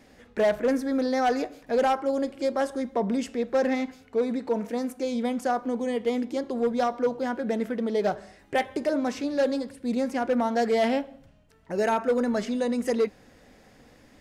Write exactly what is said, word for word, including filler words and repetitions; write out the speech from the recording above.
Preference भी मिलने वाली है। अगर आप लोगों ने के पास कोई पब्लिश पेपर हैं, कोई भी कॉन्फ्रेंस के इवेंट्स आप लोगों ने अटेंड किए तो वो भी आप लोगों को यहाँ पे बेनिफिट मिलेगा। प्रैक्टिकल मशीन लर्निंग एक्सपीरियंस यहाँ पे मांगा गया है। अगर आप लोगों ने मशीन लर्निंग से